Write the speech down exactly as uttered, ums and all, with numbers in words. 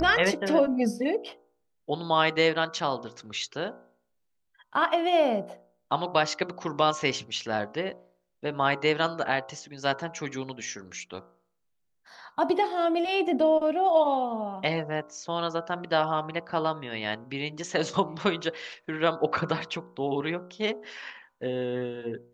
Nereden Evet çıktı o evet. yüzük? Onu Mahidevran çaldırtmıştı. Aa evet. Ama başka bir kurban seçmişlerdi. Ve Mahidevran da ertesi gün zaten çocuğunu düşürmüştü. Aa bir de hamileydi doğru o. Evet, sonra zaten bir daha hamile kalamıyor yani. Birinci sezon boyunca Hürrem o kadar çok doğuruyor ki. eee,